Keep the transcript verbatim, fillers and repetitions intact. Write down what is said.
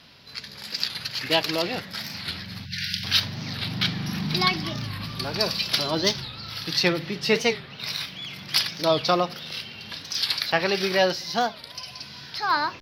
bag लग्यो लग्यो लग्यो अझै पछि पछि चाहिँ ल चलो साइकलै बिग्रिया जस्तो छ छ